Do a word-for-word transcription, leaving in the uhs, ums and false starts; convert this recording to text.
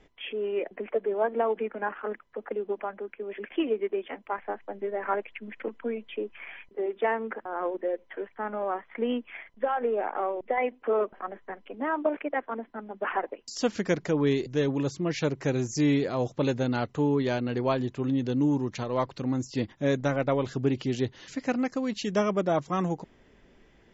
چې دلته به وزله او به ګناه خلک په کلیو باندې کې وژل کېږي د دې جنگ په اساس باندې د حالت چې مشتول پوي چې د جنگ او د ترستانو اصلي ځالي او دای په افغانستان کې نه بلکې د افغانستان نه بهر دی. څه فکر کوي د ولسمشر کرزي او خپل د ناتو یا نړیوالې ټولنې د نورو چارواکو ترمنځ چې دغه ډول خبرې کېږي، فکر نه کوي چې دغه به د افغان حکومت